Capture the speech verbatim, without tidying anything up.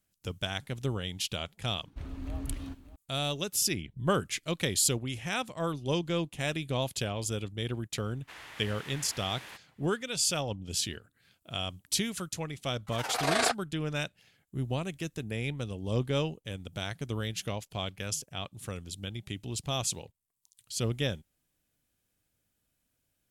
the back of the range dot com. Uh, let's see. Merch. Okay, so we have our logo caddy golf towels that have made a return. They are in stock. We're going to sell them this year. Um, two for twenty-five bucks. The reason we're doing that, we want to get the name and the logo and the Back of the Range Golf podcast out in front of as many people as possible. So again,